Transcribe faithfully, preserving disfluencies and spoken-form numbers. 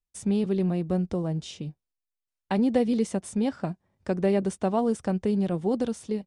смеивали мои бенто-ланчи. Они давились от смеха, когда я доставала из контейнера водоросли